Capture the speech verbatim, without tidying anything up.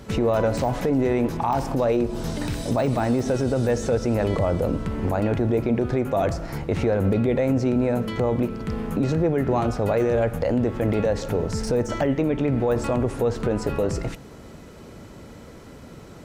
If you are a software engineering, ask why why binary search is the best searching algorithm. Why not you break into three parts? If you are a big data engineer, probably you should be able to answer why there are ten different data stores. So it's ultimately it boils down to first principles. If